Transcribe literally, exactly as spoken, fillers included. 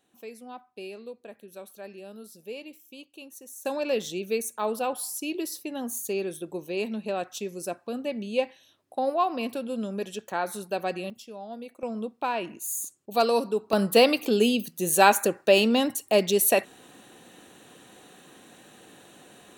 fez um apelo para que os australianos verifiquem se são elegíveis aos auxílios financeiros do governo relativos à pandemia, com o aumento do número de casos da variante Omicron no país. O valor do Pandemic Leave Disaster Payment é de